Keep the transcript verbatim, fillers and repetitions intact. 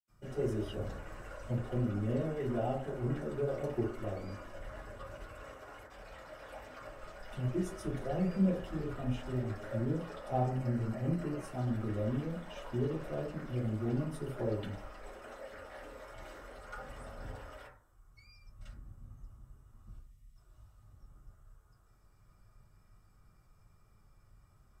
Sicher und können mehrere Jahre unter ihrer Obhut bleiben. Die bis zu dreihundert Kilogramm schwere Kühe haben in dem unwegsamen Gelände Schwierigkeiten, ihren Jungen zu folgen.